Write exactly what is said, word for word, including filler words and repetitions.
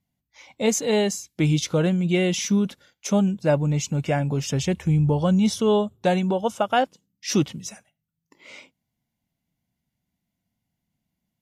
اس اس به هیچ کاره میگه شوت، چون زبونش نوک انگشتاشه تو این باغا نیست و در این باغا فقط شوت میزنه.